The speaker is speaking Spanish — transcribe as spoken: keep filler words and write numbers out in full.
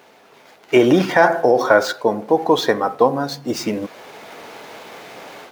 Elija hojas con pocos hematomas y sin